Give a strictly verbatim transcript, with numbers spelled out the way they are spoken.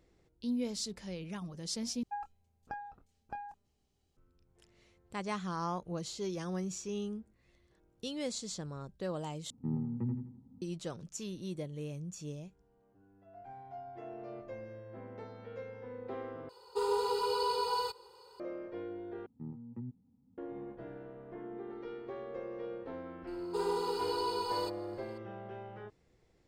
音乐是可以让我的身心。大家好，我是杨文馨。音乐是什么？对我来说是一种记忆的连结。